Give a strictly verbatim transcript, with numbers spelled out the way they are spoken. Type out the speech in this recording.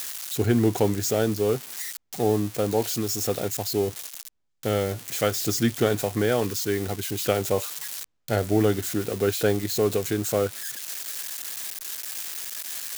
so hinbekommen, wie es sein soll. Und beim Boxen ist es halt einfach so, äh, ich weiß, das liegt mir einfach mehr und deswegen habe ich mich da einfach äh, wohler gefühlt. Aber ich denke, ich sollte auf jeden Fall